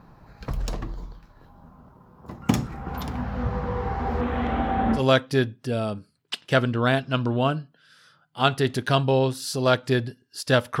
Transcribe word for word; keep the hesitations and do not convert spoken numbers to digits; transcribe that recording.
Selected uh, Kevin Durant, number one. Antetokounmpo selected Steph Curry.